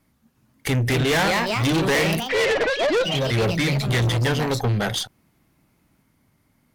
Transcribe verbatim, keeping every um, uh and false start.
Quintilià diu d'ell que era divertit i enginyós en la conversa.